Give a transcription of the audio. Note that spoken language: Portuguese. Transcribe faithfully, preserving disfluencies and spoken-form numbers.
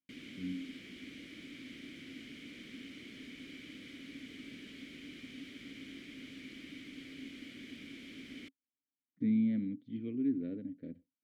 Sim, é muito desvalorizada, né, cara?